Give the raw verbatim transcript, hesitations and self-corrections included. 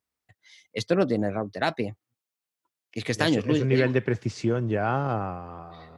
Esto no tiene Raw terapia. Es que está años luz. Es un nivel de precisión ya...